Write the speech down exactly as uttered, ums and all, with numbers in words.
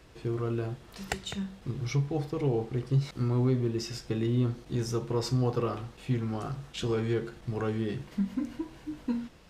февраля. Это чё? Жопу второго, прикинь. Мы выбились из колеи из-за просмотра фильма «Человек-муравей».